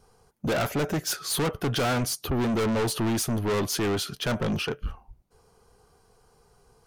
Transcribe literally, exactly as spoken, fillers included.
The Athletics swept the Giants to win their most recent World Series championship.